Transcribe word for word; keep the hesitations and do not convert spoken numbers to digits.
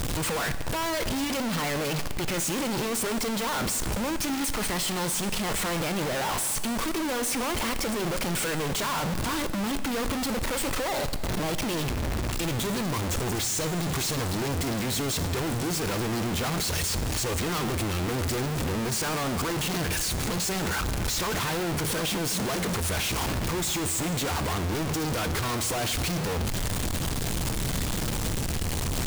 before. But you didn't hire me, because you didn't use LinkedIn Jobs. LinkedIn has professionals you can't find anywhere else, including those who aren't actively looking for a new job, but might be open to the perfect role, like me. In a given month, over seventy percent of LinkedIn users don't visit other leading job sites. So if you're not looking on LinkedIn, you'll miss out on great candidates, like Sandra. Start hiring professionals like a professional. Post your free job on linkedin dot com slash people